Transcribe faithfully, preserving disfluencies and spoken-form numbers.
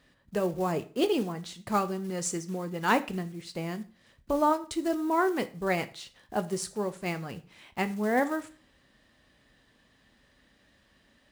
though why anyone should call them this is more than I can understand, belong to the marmot branch of the squirrel family, and wherever